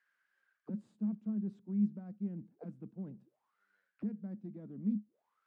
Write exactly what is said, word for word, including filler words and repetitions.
Let's stop trying to squeeze back in as the point. Get back together. Meet